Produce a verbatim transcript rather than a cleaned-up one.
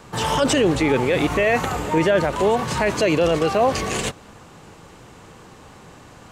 천천히 움직이거든요. 이때 의자를 잡고 살짝 일어나면서